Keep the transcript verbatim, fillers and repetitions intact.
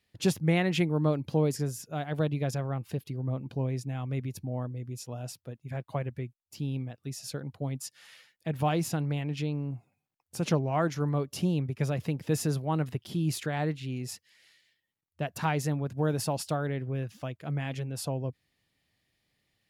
just managing remote employees, because I've read you guys have around fifty remote employees now. Maybe it's more, maybe it's less, but you've had quite a big team at least at certain points. Advice on managing such a large remote team, because I think this is one of the key strategies that ties in with where this all started with, like, imagine the solo